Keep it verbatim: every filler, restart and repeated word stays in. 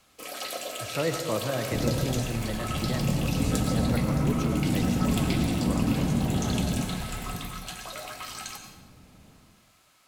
Això és cosa que tots innocentment aspirem, sense ser reconeguts o menys.